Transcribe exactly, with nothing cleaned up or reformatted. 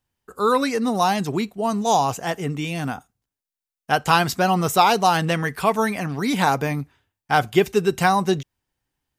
early in the Lions' Week one loss at Indiana. That time spent on the sideline, then recovering and rehabbing, have gifted the talented